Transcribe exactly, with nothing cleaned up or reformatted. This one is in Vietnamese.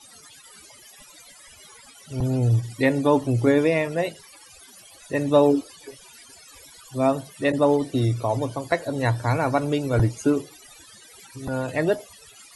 Ừ, Đen Vâu cùng quê với em đấy. Đen Vâu, vâng, Đen Vâu thì có một phong cách âm nhạc khá là văn minh và lịch sự. Ờ, em rất